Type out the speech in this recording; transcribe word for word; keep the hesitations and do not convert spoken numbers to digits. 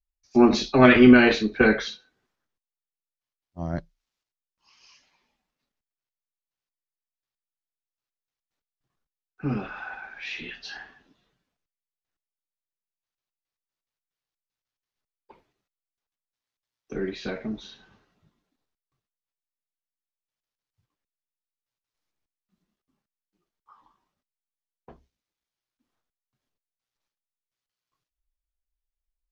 I'm going to email you some pics. All right. Oh, shit. Thirty seconds.